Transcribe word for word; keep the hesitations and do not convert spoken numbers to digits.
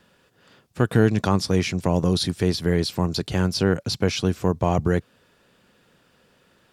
For courage and consolation for all those who face various forms of cancer, especially for Bob Rick.